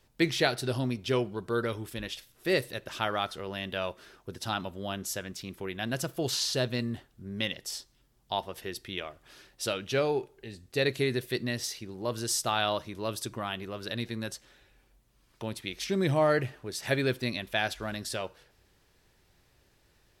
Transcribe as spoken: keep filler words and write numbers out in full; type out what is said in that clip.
Big shout to the homie Joe Roberto, who finished fifth at the High Rocks Orlando with a time of one seventeen forty-nine. That's a full seven minutes off of his P R. So Joe is dedicated to fitness. He loves his style. He loves to grind. He loves anything that's going to be extremely hard with heavy lifting and fast running. So